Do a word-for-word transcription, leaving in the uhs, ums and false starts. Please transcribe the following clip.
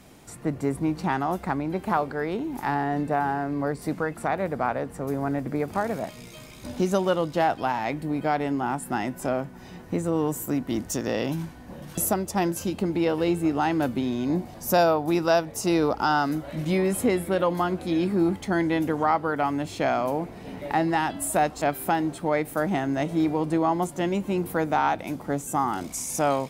It's the Disney Channel coming to Calgary, and um, we're super excited about it, so we wanted to be a part of it. He's a little jet lagged. We got in last night, so he's a little sleepy today. Sometimes he can be a lazy lima bean, so we love to um, use his little monkey who turned into Robert on the show, and that's such a fun toy for him that he will do almost anything for that and croissant. So